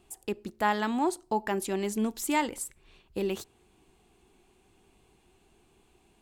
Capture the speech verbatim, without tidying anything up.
epitálamos o canciones nupciales. Elegimos